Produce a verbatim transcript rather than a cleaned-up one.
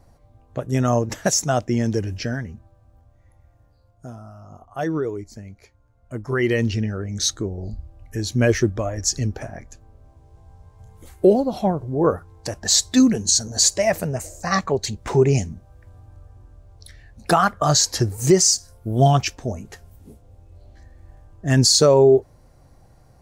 But, you know, that's not the end of the journey. Uh, I really think a great engineering school is measured by its impact. All the hard work that the students and the staff and the faculty put in got us to this launch point. And so